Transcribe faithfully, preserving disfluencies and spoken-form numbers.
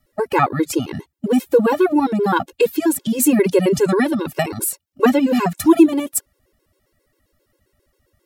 Workout routine. With the weather warming up, it feels easier to get into the rhythm of things. Whether you have twenty minutes